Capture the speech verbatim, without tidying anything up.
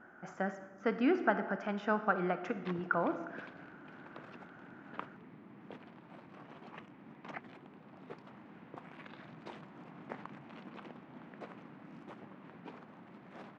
seduced by the potential for electric vehicles,